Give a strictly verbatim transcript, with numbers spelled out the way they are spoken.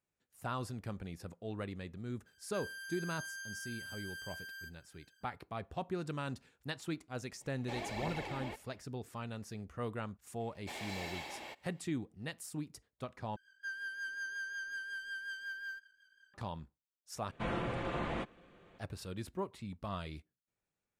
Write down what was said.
Thousand companies have already made the move, so do the maths and see how you will profit with NetSuite. Backed by popular demand, NetSuite has extended its one-of-a-kind flexible financing program for a few more weeks. Head to netsuite dot com slash episode is brought to you by